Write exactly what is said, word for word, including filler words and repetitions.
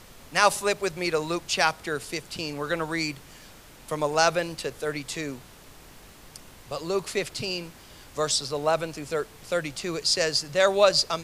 Now flip with me to Luke chapter fifteen. We're going to read from eleven to thirty-two. But Luke fifteen, verses eleven through thirty-two, it says, there was a